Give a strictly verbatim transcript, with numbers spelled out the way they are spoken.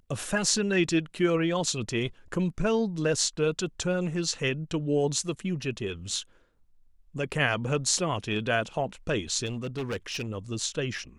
A fascinated curiosity compelled Lester to turn his head towards the fugitives. The cab had started at hot pace in the direction of the station.